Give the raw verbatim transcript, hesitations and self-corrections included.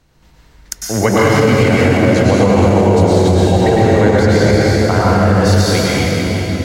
Wikipedia is one of the most popular websites on this week.